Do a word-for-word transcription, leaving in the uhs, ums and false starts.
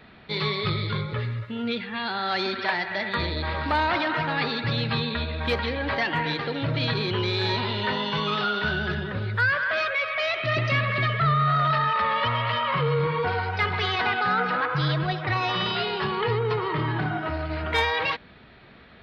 នេះហើយចាដីបើយើងខ្សែជីវីទៀតយើងទាំងពីរទុំពីនាងអត់ពេលនៅពេលជួយចាំខ្ញុំបងចាំពេលដែលបងស្លាប់ជាមួយស្រី